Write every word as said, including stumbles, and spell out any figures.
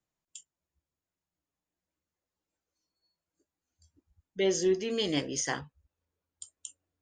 به زودی می نویسم.